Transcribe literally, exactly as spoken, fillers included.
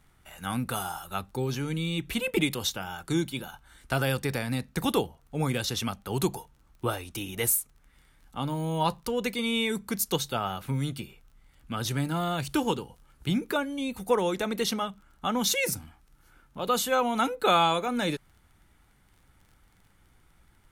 なんか学校中にピリピリとした空気が漂ってたよねってことを思い出してしまった男、ワイティー です。あの圧倒的に鬱屈とした雰囲気、真面目な人ほど敏感に心を痛めてしまうあのシーズン、私はもうなんかわかんないです。